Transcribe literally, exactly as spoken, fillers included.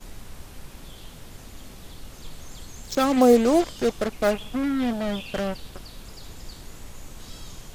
самое легкое прохождение Майнкрафта.